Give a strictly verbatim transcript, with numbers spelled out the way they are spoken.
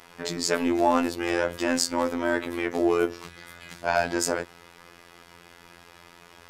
nineteen seventy-one is made of dense North American maple wood. Uh, it does have a